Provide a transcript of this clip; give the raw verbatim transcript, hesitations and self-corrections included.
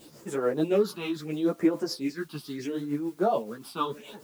Caesar. And in those days, when you appeal to Caesar, to Caesar you go. And so